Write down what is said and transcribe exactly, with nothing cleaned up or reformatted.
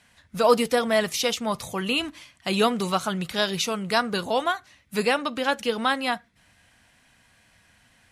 ועוד יותר מ-אלף ושש מאות חולים. היום דווח על מקרה ראשון גם ברומא וגם בבירת גרמניה,